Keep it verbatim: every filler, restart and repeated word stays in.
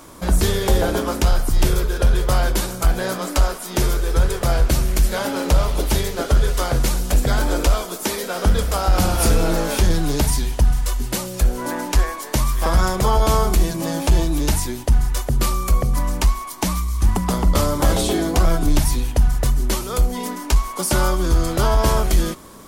See, I never start to you, they don't divide. I never start to you, they don't divide. It's kind of love routine, I don't divide. It's kind of love routine, I don't divide. Till infinity. I'm on in infinity. I'm a sure I'm with you. Cause I will love you.